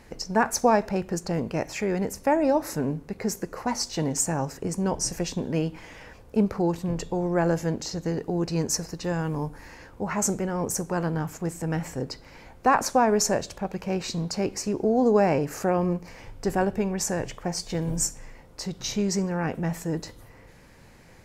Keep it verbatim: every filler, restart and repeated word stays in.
That's why papers don't get through, and it's very often because the question itself is not sufficiently important or relevant to the audience of the journal, or hasn't been answered well enough with the method. That's why research to publication takes you all the way from developing research questions to choosing the right method,